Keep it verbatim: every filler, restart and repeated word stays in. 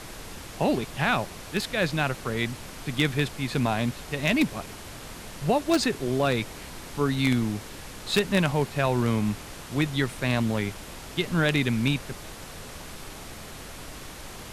Holy cow, this guy's not afraid to give his peace of mind to anybody. What was it like for you sitting in a hotel room with your family, getting ready to meet the